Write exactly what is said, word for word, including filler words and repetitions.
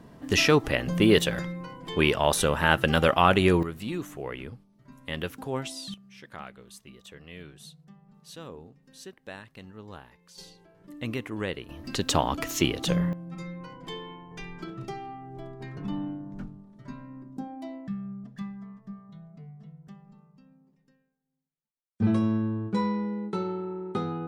the Chopin Theater. We also have another audio review for you, and of course, Chicago's theater news. So, sit back and relax, and get ready to talk theater.